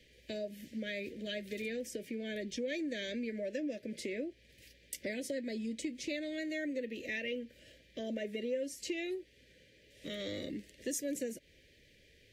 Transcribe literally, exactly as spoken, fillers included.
of my live videos. So if you want to join them, you're more than welcome to. I also have my YouTube channel on there. I'm going to be adding all my videos to. Um, this one says